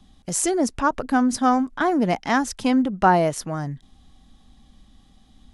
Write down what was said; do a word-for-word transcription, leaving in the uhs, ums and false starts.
As soon as Papa comes home, I'm going to ask him to buy us one.